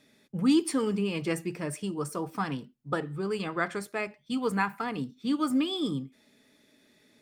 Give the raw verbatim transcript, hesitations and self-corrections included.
We tuned in just because he was so funny, but really, in retrospect, he was not funny, he was mean.